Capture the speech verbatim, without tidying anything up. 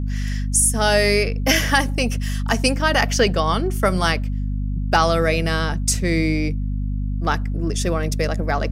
So I think I think I'd actually gone from like ballerina to like literally wanting to be like a rally